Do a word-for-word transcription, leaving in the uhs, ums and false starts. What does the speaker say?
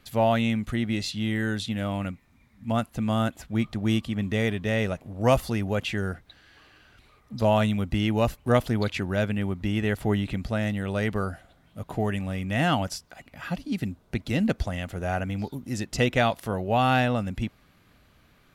volume, previous years, you know, on a month to month, week to week, even day to day, like roughly what your volume would be, rough, roughly what your revenue would be. Therefore, you can plan your labor accordingly. Now, it's how do you even begin to plan for that? I mean, is it take out for a while and then people